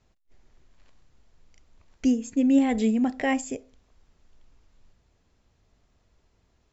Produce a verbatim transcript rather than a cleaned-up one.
песня miyagi ямакаси